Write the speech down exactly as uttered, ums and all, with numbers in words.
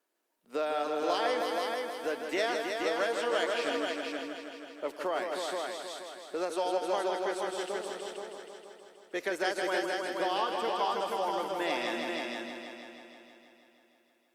the life, the death, the resurrection of Christ. So that's all a part of the Christmas story. Because that's when God took on the form of man